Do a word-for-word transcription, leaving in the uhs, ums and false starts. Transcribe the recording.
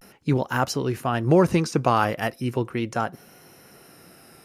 You will absolutely find more things to buy at evil greed dot net.